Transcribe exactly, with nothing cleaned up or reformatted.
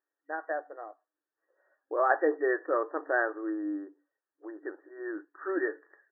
Not fast enough. Well, I think that so sometimes we we confuse prudence